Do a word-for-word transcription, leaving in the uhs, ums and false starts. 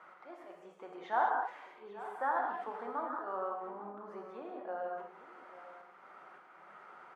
Ça existait déjà, et ça, il faut vraiment que vous nous aidiez. Euh,